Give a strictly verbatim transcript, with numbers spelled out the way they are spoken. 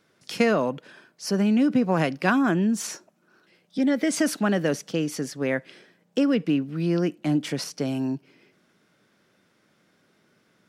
killed, so they knew people had guns. You know, this is one of those cases where it would be really interesting